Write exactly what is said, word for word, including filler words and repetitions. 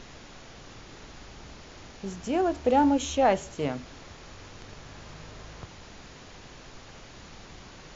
Сделать прямо счастье.